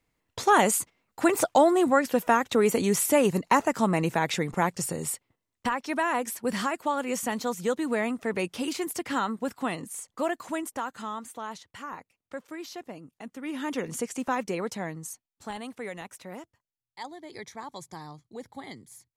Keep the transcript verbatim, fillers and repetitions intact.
Plus, Quince only works with factories that use safe and ethical manufacturing practices. Pack your bags with high-quality essentials you'll be wearing for vacations to come with Quince. Go to quince.com slash pack for free shipping and three sixty-five day returns. Planning for your next trip? Elevate your travel style with Quince.